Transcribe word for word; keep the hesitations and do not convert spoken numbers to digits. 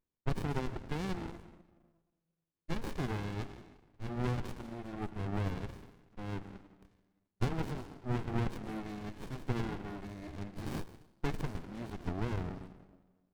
That's what I've done. Yesterday, I watched a movie with my wife, and I wasn't going to watch a movie, sit down a movie, and just take some music alone.